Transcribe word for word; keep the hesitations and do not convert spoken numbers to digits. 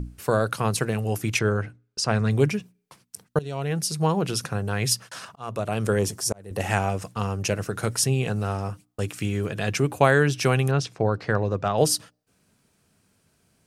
for our concert, and we'll feature sign language for the audience as well, which is kind of nice. Uh, but I'm very excited to have um, Jennifer Cooksey and the Lakeview and Edgewood choirs joining us for Carol of the Bells.